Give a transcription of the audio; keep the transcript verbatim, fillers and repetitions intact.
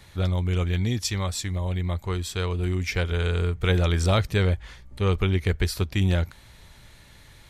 Dan umirovljenicima, svima onima koji su evo do jučer predali zahtjeve, to je otprilike petstotinjak